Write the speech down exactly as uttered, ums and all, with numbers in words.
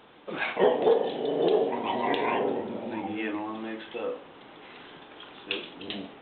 Getting all mixed up.